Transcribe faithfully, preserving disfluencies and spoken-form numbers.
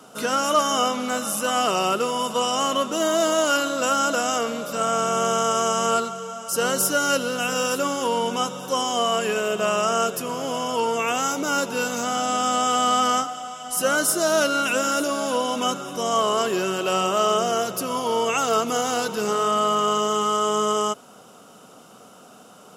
كرم نزال وضرب الأمثال سس العلوم الطايلات وعمدها سس العلوم الطايلات وعمدها